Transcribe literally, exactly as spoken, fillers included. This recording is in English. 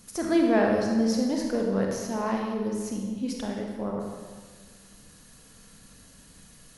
Instantly rose, and as soon as Goodwood saw he was seen, he started forward.